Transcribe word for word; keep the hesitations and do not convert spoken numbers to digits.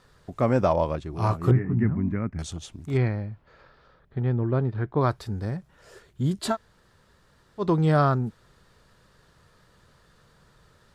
국감에 나와가지고 아, 이게, 이게 문제가 됐었습니다. 예, 굉장히 논란이 될 것 같은데 이 차 동의안